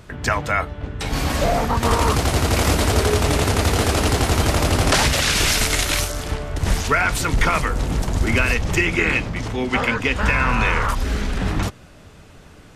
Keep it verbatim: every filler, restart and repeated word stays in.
Delta. Grab some cover. We gotta dig in before we can get down there.